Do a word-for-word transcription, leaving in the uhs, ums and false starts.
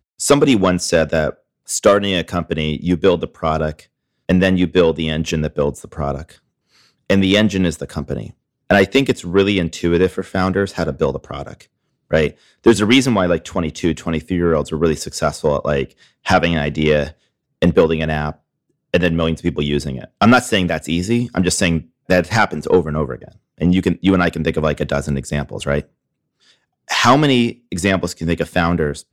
Somebody once said that starting a company, you build the product, and then you build the engine that builds the product. And the engine is the company. And I think it's really intuitive for founders how to build a product, right? There's a reason why like twenty-two, twenty-three-year-olds are really successful at like having an idea and building an app and then millions of people using it. I'm not saying that's easy. I'm just saying that happens over and over again. And you can, you and I can think of like a dozen examples, right? How many examples can you think of founders